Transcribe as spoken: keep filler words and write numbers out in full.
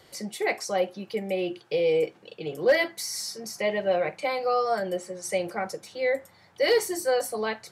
some tricks, like you can make it an ellipse instead of a rectangle, and this is the same concept here. This is a select